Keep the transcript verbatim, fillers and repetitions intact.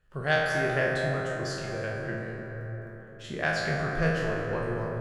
Perhaps he had had too much whiskey that afternoon. She asked him perpetually what he wanted.